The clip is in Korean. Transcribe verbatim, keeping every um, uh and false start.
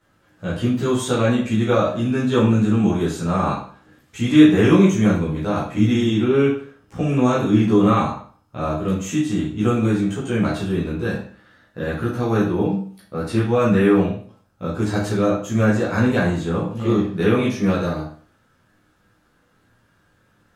김태우 수사관이 비리가 있는지 없는지는 모르겠으나 비리의 내용이 중요한 겁니다. 비리를 폭로한 의도나 아, 그런 취지 이런 거에 지금 초점이 맞춰져 있는데 에, 그렇다고 해도 어, 제보한 내용 어, 그 자체가 중요하지 않은 게 아니죠. 그 네. 내용이 중요하다.